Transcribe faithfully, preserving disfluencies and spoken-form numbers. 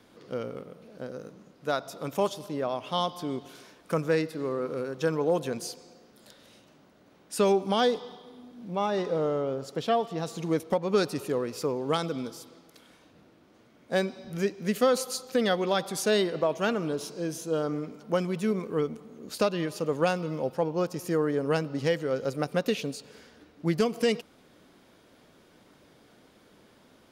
uh, uh, that unfortunately are hard to convey to a, a general audience. So my, my uh, specialty has to do with probability theory, so randomness. And the, the first thing I would like to say about randomness is um, when we do study sort of random or probability theory and random behavior as mathematicians, we don't think